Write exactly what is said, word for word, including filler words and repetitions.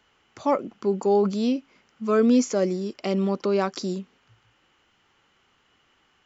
Pork Bulgogi Vermicelli and Motoyaki